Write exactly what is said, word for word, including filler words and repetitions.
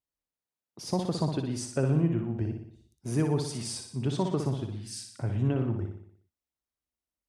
cent soixante-dix avenue de Loubet, zéro six deux cent soixante-dix à Villeneuve-Loubet.